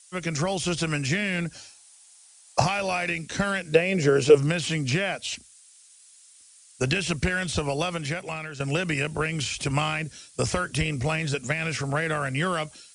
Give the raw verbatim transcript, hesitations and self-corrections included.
a control system in June highlighting current dangers of missing jets. The disappearance of eleven jetliners in Libya brings to mind the thirteen planes that vanished from radar in Europe